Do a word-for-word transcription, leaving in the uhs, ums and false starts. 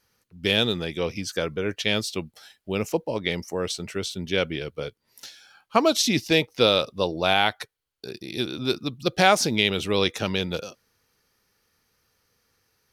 Ben, and they go, he's got a better chance to win a football game for us than Tristan Gebbia. But how much do you think the the lack, the, the, the passing game has really come into